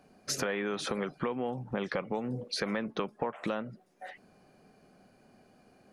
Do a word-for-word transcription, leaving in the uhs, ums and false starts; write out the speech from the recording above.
Extraídos son el plomo, el carbón, cemento Portland,